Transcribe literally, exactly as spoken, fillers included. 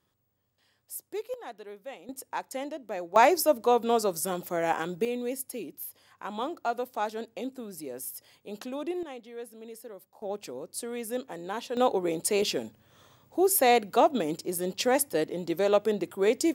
Speaking at the event, attended by wives of governors of Zamfara and Benue states, among other fashion enthusiasts, including Nigeria's Minister of Culture, Tourism and National Orientation, who said government is interested in developing the creative